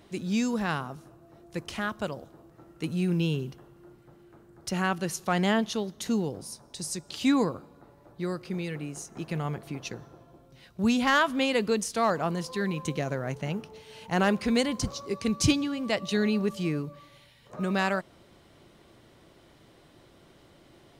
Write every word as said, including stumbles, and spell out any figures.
that you have the capital that you need to have the financial tools to secure your community's economic future. We have made a good start on this journey together, I think, and I'm committed to continuing that journey with you, no matter